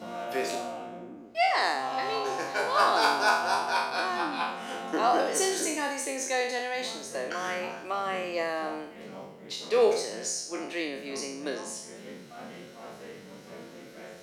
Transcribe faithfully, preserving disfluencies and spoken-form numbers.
Visit. Yeah, I mean, come on. Oh, it's interesting how these things go in generations, though. My my um, daughters wouldn't dream of using ms.